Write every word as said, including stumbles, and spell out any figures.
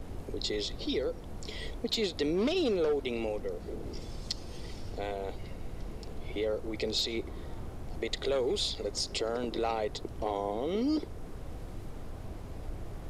which is here, which is the main loading motor. Uh, here we can see a bit close. Let's turn the light on.